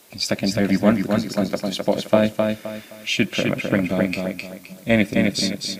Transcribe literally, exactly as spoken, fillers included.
Second everyone, because it's on Spotify, should pretty much bring back anything that's